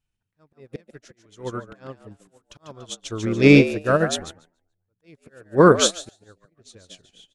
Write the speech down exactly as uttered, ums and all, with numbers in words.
A company of infantry was ordered down from Fort Thomas to relieve the guardsmen. They fared worse than their predecessors.